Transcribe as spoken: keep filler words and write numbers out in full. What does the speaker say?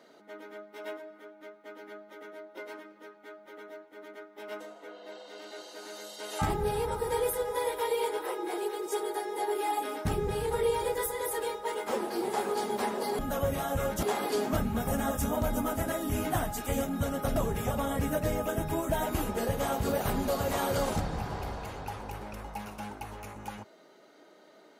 ಮನ್ಮಗನಾಚುವ ಮಧುಮಗನಲ್ಲಿ ನಾಚಿಕೆಯೊಂದನ್ನು ತಂದೋಡಿಯ ಮಾಡಿದ ದೇವರು ಕೂಡ ನೀ ಬೆರಗಾಗುವೆ ಅಂದವ ಯಾರೋ.